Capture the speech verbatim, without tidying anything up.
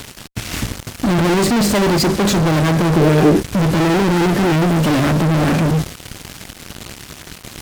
L'organisme està dirigit pel subdelegat del govern, depenent orgànicament del delegat de govern.